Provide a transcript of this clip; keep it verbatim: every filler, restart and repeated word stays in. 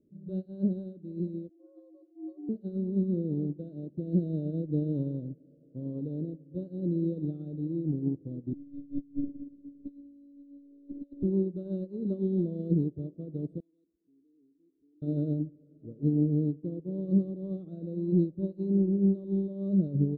به أنبأك هذا قال نبأني العليم الخبير توبا إلى الله فقد صغت قلوبكما وإن تظاهرا عليه فإن الله هو